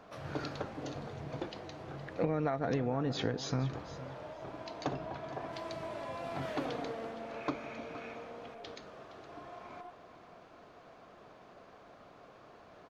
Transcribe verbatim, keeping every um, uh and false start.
Well, not that he wanted to it, so.